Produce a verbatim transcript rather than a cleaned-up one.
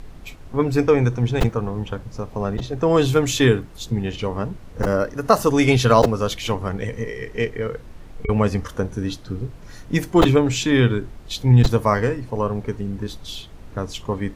Vamos então, ainda estamos na intro, não vamos já começar a falar isto. Então hoje vamos ser testemunhas de Giovanni, uh, da Taça de Liga em geral, mas acho que Giovanni é, é, é, é o mais importante disto tudo. E depois vamos ser testemunhas da vaga e falar um bocadinho destes casos de Covid